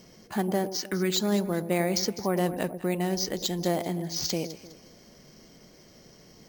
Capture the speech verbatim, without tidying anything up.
Pundits originally were very supportive of Bruno's agenda in the state.